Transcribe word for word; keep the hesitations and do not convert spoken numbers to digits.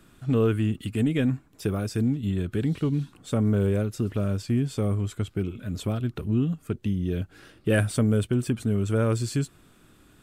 nåede vi igen igen til vejs ende i bettingklubben, som jeg altid plejer at sige, så husk at spille ansvarligt derude, fordi ja, som spilletipsene jo desværre også i sidste